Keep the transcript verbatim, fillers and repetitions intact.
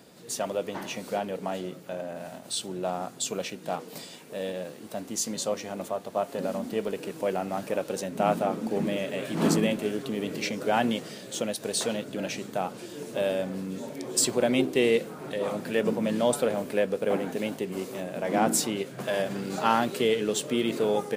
Siamo da venticinque anni ormai eh, sulla, sulla città, eh, i tantissimi soci che hanno fatto parte della Round Table e che poi l'hanno anche rappresentata come eh, i presidenti degli ultimi venticinque anni sono espressione di una città. Eh, sicuramente eh, un club come il nostro, che è un club prevalentemente di eh, ragazzi, ehm, ha anche lo spirito per